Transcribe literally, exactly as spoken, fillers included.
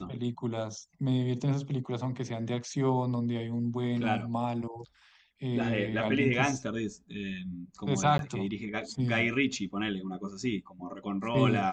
películas, me divierten esas películas aunque sean de acción, donde hay un bueno, un Claro. malo, Las de, eh, las pelis alguien de que es... gángster, dis- eh, como las que Exacto, dirige Ga- sí, Guy Ritchie, ponele, una cosa así, como Rock and Roll, sí,